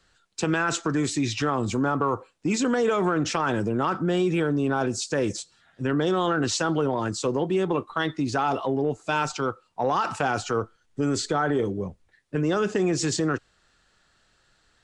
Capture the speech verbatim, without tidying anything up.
to mass produce these drones. Remember, these are made over in China. They're not made here in the United States. They're made on an assembly line, so they'll be able to crank these out a little faster, a lot faster than the Skydio will. And the other thing is this inter